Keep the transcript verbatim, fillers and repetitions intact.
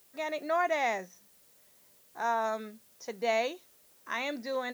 Organic Nordes. Um, today I am doing